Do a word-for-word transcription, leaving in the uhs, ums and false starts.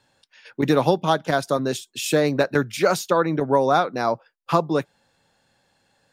We did a whole podcast on this saying that they're just starting to roll out now public